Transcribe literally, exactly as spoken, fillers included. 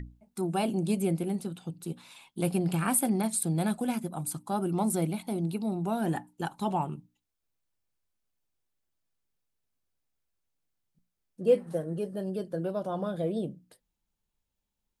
وباقي الانجيديانت اللي انت بتحطيه. لكن كعسل نفسه ان انا اكلها هتبقى مسكره بالمنظر اللي احنا بنجيبه من بره، لا لا طبعا. جدا جدا جدا بيبقى طعمها غريب.